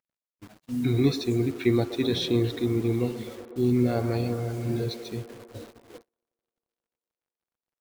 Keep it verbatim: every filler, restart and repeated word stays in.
Minisitiri muri Primature ashinzwe imirimo y'Inama y'Abaminisitiri